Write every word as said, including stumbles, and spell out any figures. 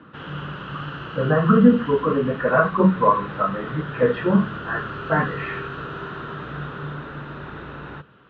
The languages spoken in the Carrasco province are mainly Quechua and Spanish.